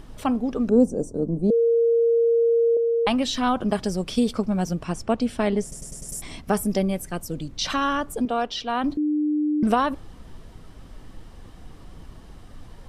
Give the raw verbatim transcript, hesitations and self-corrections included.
von Gut und Böse ist irgendwie. Eingeschaut und dachte so, okay, ich gucke mir mal so ein paar Spotify-Lists. Was sind denn jetzt gerade so die Charts in Deutschland? War